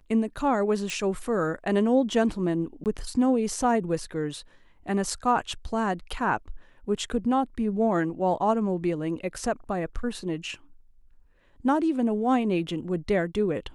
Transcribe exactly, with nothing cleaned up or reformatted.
In the car was a chauffeur and an old gentleman with snowy side whiskers and a Scotch plaid cap which could not be worn while automobiling except by a personage. Not even a wine agent would dare do it.